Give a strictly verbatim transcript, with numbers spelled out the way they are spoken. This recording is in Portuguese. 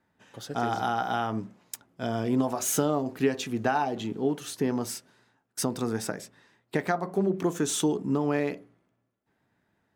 Com certeza. A, a, a inovação, criatividade, outros temas que são transversais. Que acaba como o professor não é...